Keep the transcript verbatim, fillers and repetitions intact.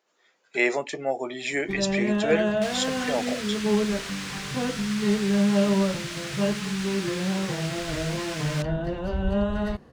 et éventuellement religieux et spirituels sont pris en compte.